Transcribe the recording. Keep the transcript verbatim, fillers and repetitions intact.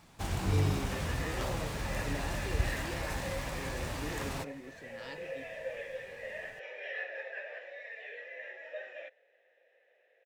revolucionar.